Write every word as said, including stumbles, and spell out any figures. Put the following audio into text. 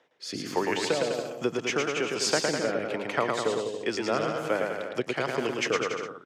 See for yourself that the Church of the Second Vatican Council is not in fact the Catholic Church.